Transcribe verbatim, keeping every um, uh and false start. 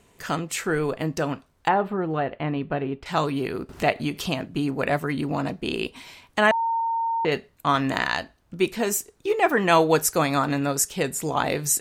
come true, and don't ever let anybody tell you that you can't be whatever you want to be. And I it on that because you never know what's going on in those kids' lives.